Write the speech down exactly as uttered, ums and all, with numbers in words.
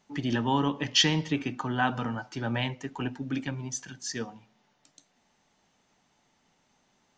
Gruppi di lavoro e centri che collaborano attivamente con le pubbliche amministrazioni.